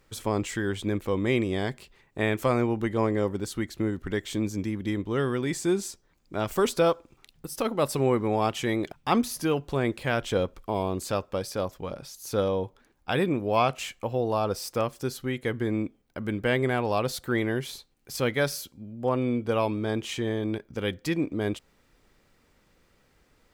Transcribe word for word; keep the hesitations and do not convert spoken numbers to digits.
von Trier's Nymphomaniac. And finally, we'll be going over this week's movie predictions and D V D and Blu-ray releases. Uh, first up, let's talk about some of what we've been watching. I'm still playing catch-up on South by Southwest, so I didn't watch a whole lot of stuff this week. I've been I've been banging out a lot of screeners. So I guess one that I'll mention that I didn't mention